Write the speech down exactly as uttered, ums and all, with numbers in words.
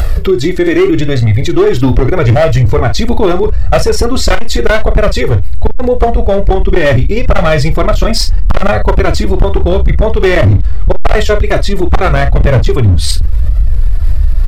de fevereiro de dois mil e vinte e dois do programa de rádio informativo Colombo, acessando o site da cooperativa colombo ponto com ponto br e para mais informações paraná cooperativo ponto com ponto br ou baixe o aplicativo Paraná Cooperativa News.